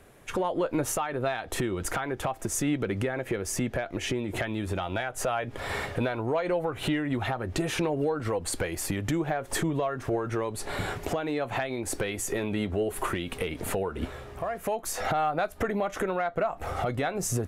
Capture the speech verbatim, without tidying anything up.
Electrical outlet on the side of that too. It's kind of tough to see, but again, if you have a C PAP machine, you can use it on that side. And then right over here, you have additional wardrobe space. So you do have two large wardrobes, plenty of hanging space in the Wolf Creek eight forty. All right, folks, uh, that's pretty much going to wrap it up. Again, this is a